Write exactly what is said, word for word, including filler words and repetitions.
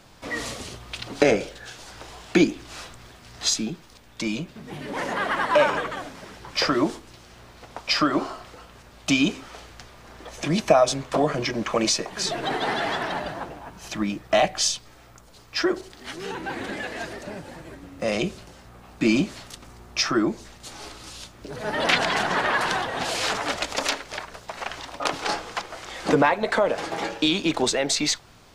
A, B, C, D, A. True, true, D, three thousand four hundred twenty-six. three X, true. A, B, true. The Magna Carta, E equals M C squared.